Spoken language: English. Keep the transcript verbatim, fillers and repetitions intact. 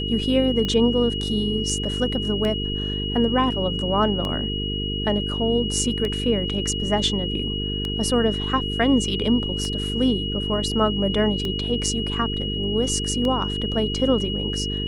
You hear the jingle of keys, the flick of the whip, and the rattle of the lawnmower, and a cold, secret fear takes possession of you, a sort of half-frenzied impulse to flee before smug modernity takes you captive and whisks you off to play tiddledywinks